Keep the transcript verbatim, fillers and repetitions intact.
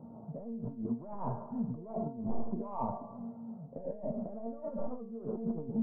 envy, wrath, gluttony, sloth. And, and I know what some of you are thinking.